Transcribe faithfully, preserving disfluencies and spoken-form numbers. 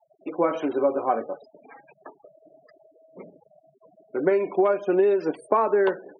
Any questions about the Holocaust? The main question is, if Father